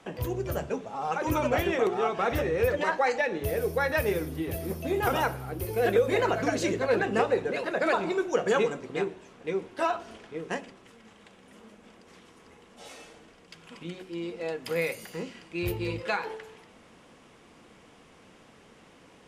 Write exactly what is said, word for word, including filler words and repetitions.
တူးပြတာလောက်ပါတူးမမေးနေလို့ကျွန်တော်ဘာဖြစ်လဲတဲ့ကွိုက်တက်နေတယ်လို့ကွိုက်တက်နေတယ်လို့ကြီးတယ်မင်းနာမမင်းနာမတူးရှိတယ်ခဏနားပဲခဏခဏဒီမကူတာဘယ်ရောက်လဲခင်ဗျနေခဟမ် B A L B K A က